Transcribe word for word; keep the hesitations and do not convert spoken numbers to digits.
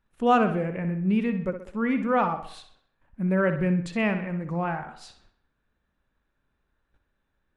flood of it, and it needed but three drops, and there had been ten in the glass.